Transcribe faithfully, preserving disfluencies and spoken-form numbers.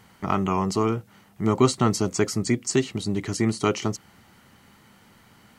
andauern soll. Im August neunzehnhundertsechsundsiebzig müssen die Qasims Deutschlands